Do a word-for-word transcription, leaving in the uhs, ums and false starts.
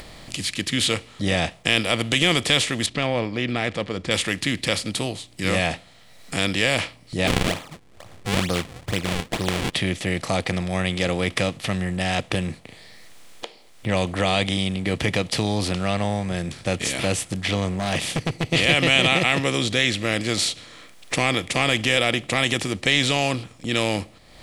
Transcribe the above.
Katusha. Yeah. And at the beginning of the test rig, we spent a lot of late nights up at the test rig too, testing tools. You know? Yeah. And yeah. Yeah. I remember taking a tool at two or three o'clock in the morning. You got to wake up from your nap and you're all groggy, and you go pick up tools and run them, and that's yeah. that's the drilling life. Yeah, man. I, I remember those days, man. Just trying to trying to get out, trying to get to the pay zone. You know,